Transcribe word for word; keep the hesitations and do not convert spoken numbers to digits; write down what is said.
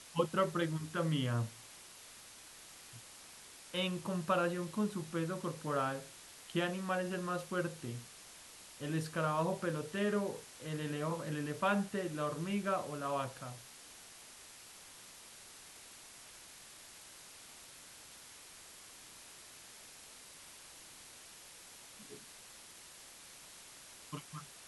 Otra pregunta mía. En comparación con su peso corporal, ¿qué animal es el más fuerte? ¿El escarabajo pelotero, el, eleo- el elefante, la hormiga o la vaca?